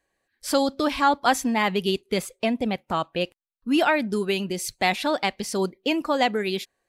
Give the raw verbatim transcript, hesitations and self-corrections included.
So to help us navigate this intimate topic, we are doing this special episode in collaboration